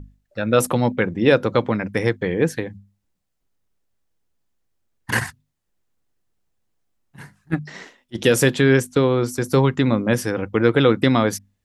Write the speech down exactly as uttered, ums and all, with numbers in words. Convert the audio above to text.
Ya andas como perdida, toca ponerte G P S. ¿Y qué has hecho estos, estos últimos meses? Recuerdo que la última vez